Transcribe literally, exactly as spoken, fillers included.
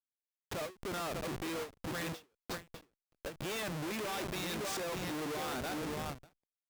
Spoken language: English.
to open up, to build friendship. Again, we like being self-reliant.